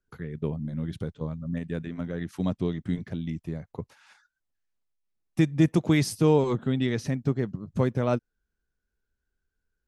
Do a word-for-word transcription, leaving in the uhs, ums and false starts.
credo, almeno rispetto alla media dei magari fumatori più incalliti, ecco. Detto questo, come dire, sento che poi tra l'altro